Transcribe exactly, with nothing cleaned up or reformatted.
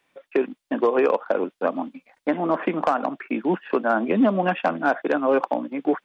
که نگاه‌های آخرالزمانیه. یعنی اونا فیلم که الان پیروز شدن، یه نمونهش هم اخیراً آقای خامنه‌ای گفت